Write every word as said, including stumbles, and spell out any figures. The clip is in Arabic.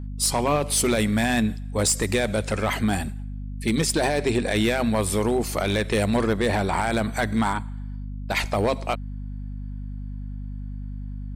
صلاة سليمان واستجابة الرحمن. في مثل هذه الأيام والظروف التي يمر بها العالم أجمع تحت وطأة